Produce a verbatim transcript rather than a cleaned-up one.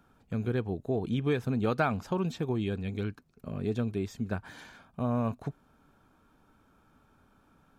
연결해보고 이 부에서는 여당 서른 최고위원 연결 어, 예정돼 있습니다. 어, 국